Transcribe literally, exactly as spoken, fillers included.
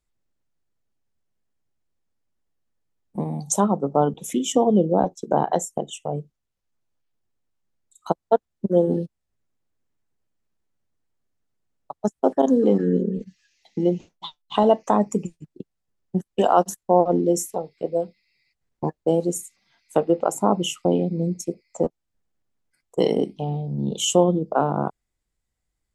مم، صعب برضو في شغل الوقت بقى اسهل شويه. خاصه لل... خاصه لل... للحاله بتاعتك دي، في اطفال لسه وكده، مدارس، فبيبقى صعب شويه ان انت ت... ت... يعني الشغل يبقى